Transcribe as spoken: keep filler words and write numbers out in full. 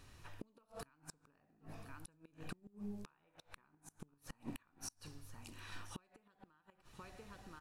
Und auch dran zu bleiben, dran, damit du bald ganz du sein kannst. Du sein. Heute hat Marek, heute hat Marek